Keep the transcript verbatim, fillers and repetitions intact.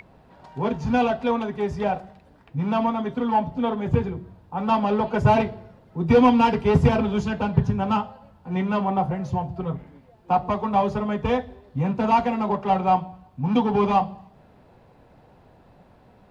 Original అట్లే ఉన్నది కేసీఆర్. నిన్న మొన్న మిత్రులు పంపుతున్నారు మెసేజ్లు, అన్న మళ్ళొక్కసారి ఉద్యమం నాటి కేసీఆర్ను చూసినట్టు అనిపించింది అన్న నిన్న మొన్న ఫ్రెండ్స్ పంపుతున్నారు. తప్పకుండా అవసరమైతే ఎంత దాకా కొట్లాడదాం, ముందుకు పోదాం.